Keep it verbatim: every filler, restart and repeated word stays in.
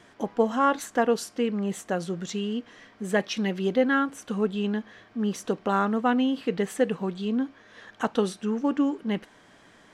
O pohár starosty města Zubří začne v jedenáct hodin místo plánovaných deset hodin, a to z důvodu ne